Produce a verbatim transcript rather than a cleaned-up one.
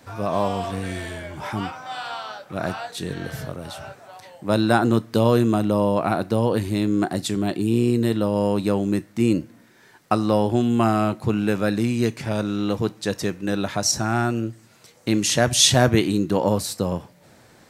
و آل محمد و عجل فرجهم و اللعن الدائم على اعدائهم اجمعین الى یوم الدین. اللهم کل ولیک الحجة ابن الحسن. امشب شب این دعاست.